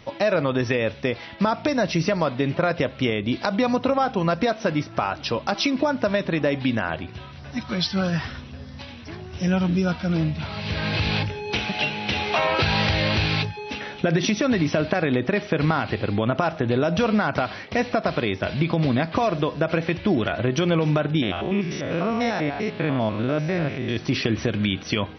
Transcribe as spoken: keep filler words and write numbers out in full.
erano deserte, ma appena ci siamo addentrati a piedi abbiamo trovato una piazza di spaccio a cinquanta metri dai binari. E questo è, è il loro bivaccamento. La decisione di saltare le tre fermate per buona parte della giornata è stata presa di comune accordo da Prefettura, Regione Lombardia e Tremondo, l'azienda che gestisce il servizio.